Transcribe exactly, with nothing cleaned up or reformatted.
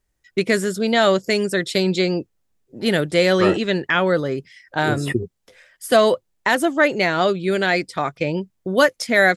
because as we know, things are changing, you know, daily, right. even hourly. Um, so as of right now, you and I talking, what tariff